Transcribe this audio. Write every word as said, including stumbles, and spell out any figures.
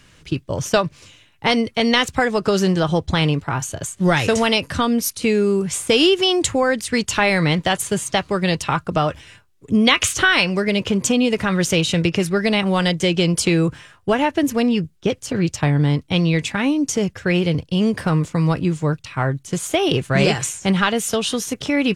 people. So, and and that's part of what goes into the whole planning process. Right. So when it comes to saving towards retirement, that's the step we're going to talk about. Next time, we're going to continue the conversation because we're going to want to dig into what happens when you get to retirement and you're trying to create an income from what you've worked hard to save, right? Yes. And how does Social Security